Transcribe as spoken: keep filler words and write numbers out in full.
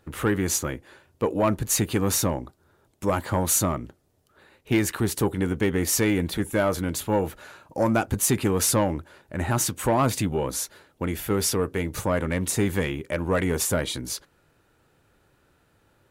previously, but one particular song, Black Hole Sun. Here's Chris talking to the B B C in two thousand twelve on that particular song and how surprised he was when he first saw it being played on M T V and radio stations.